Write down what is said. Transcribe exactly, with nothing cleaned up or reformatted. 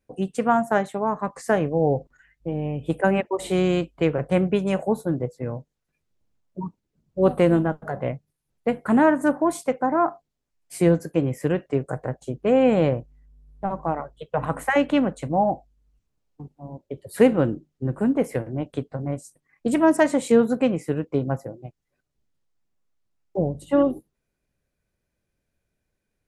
一番最初は白菜を、えー日陰干しっていうか、天秤に干すんですよ。工程の中で。で、必ず干してから塩漬けにするっていう形で、だからきっと白菜キムチも、あのきっと水分抜くんですよね、きっとね。一番最初塩漬けにするって言いますよね。そう塩